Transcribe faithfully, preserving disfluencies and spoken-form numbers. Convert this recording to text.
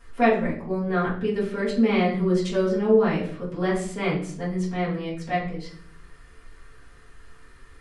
Frederick will not be the first man who has chosen a wife with less sense than his family expected.